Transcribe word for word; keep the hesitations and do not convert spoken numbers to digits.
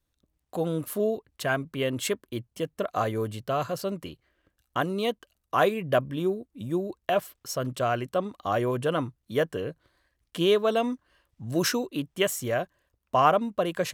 kung fu चाम्पियनशिप् इत्यत्र आयोजिताः सन्ति, अन्यत् ऐ डब्ल्यू यू एफ् सञ्चालितम् आयोजनं यत् केवलं वुशु इत्यस्य पारम्परिकशक्तीनां